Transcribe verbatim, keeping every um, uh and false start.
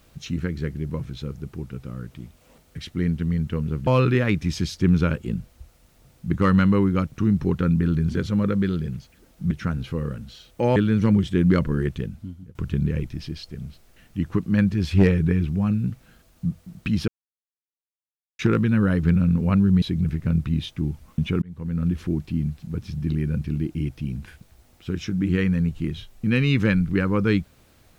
the Chief Executive Officer of the Port Authority, explained to me in terms of all the I T systems are in. Because remember, we got two important buildings. There's some other buildings, the transference. All buildings from which they'll be operating, mm-hmm. they put in the I T systems. The equipment is here. There's one piece of should have been arriving on one remaining significant piece too. It should have been coming on the fourteenth, but it's delayed until the eighteenth. So it should be here in any case. In any event, we have other